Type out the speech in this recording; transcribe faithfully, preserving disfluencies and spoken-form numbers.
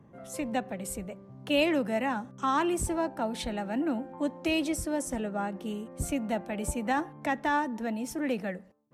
ಸಿದ್ಧಪಡಿಸಿದೆ. ಕೇಳುಗರ ಆಲಿಸುವ ಕೌಶಲವನ್ನು ಉತ್ತೇಜಿಸುವ ಸಲುವಾಗಿ ಸಿದ್ಧಪಡಿಸಿದ ಕಥಾ ಧ್ವನಿ ಸುರುಳಿಗಳು.